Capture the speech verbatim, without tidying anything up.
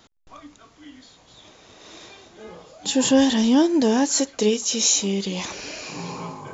чужой район двадцать третья серия